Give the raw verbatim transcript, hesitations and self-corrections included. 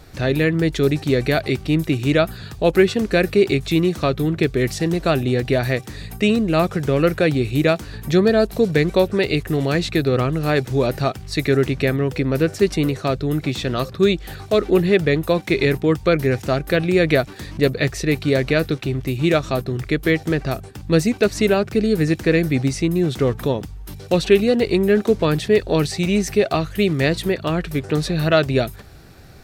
Thailand में चोरी किया गया एक कीमती हीरा ऑपरेशन करके एक चीनी खातून के पेट से निकाल लिया गया है। तीन लाख डॉलर का ये हीरा जुमेरात को बैंकॉक में एक नुमाइश के दौरान गायब हुआ था। सिक्योरिटी कैमरों की मदद से चीनी खातून की शनाख्त हुई और उन्हें बैंकॉक के एयरपोर्ट पर गिरफ्तार कर लिया गया। जब एक्सरे किया गया तो कीमती हीरा खातून के पेट में था। मजीद तफसीलात के लिए विजिट करें B B C news dot com. Australia ने इंग्लैंड को पांचवें और सीरीज के आखिरी मैच में आठ विकेटों से हरा दिया।